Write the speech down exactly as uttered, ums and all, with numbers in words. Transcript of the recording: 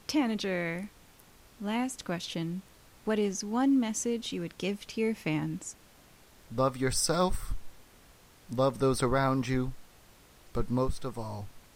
Tanager! Last question. What is one message you would give to your fans? Love yourself, love those around you, but most of all,